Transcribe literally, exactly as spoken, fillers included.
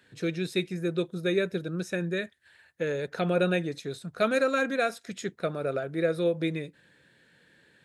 Çocuğu sekizde dokuzda yatırdın mı sen de e, kamerana geçiyorsun. Kameralar biraz küçük kameralar. Biraz o beni